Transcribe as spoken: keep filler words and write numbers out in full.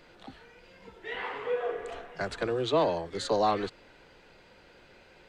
That's going to resolve. This will allow him to